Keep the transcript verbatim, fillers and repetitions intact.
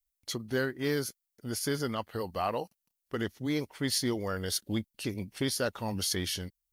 So there is, this is an uphill battle, but if we increase the awareness, we can increase that conversation,